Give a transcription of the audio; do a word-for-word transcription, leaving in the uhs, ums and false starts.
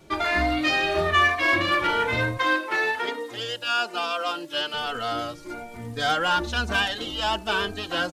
Its leaders are ungenerous, their actions highly advantageous.